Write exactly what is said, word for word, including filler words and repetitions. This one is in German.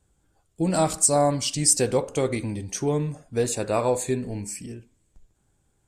Unachtsam stieß der Doktor gegen den Turm, welcher daraufhin umfiel.